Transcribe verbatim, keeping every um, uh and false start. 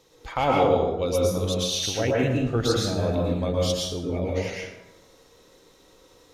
Pavel was the most striking personality amongst the Welsh.